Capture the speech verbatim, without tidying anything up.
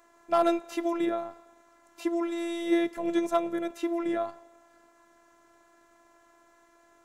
나는 티볼리야. 티볼리의 경쟁 상대는 티볼리야.